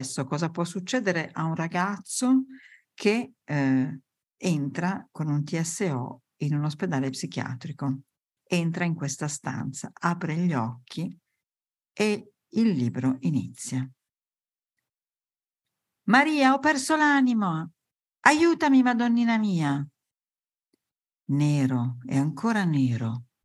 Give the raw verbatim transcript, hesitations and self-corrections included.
cosa può succedere a un ragazzo che eh, entra con un T S O in un ospedale psichiatrico, entra in questa stanza, apre gli occhi e il libro inizia. Maria, ho perso l'animo! Aiutami, Madonnina mia! Nero e ancora nero,